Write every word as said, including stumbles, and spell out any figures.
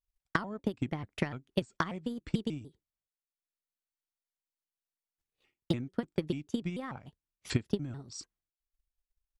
Our piggyback truck is I V P V. Input the V T B I, fifty mils.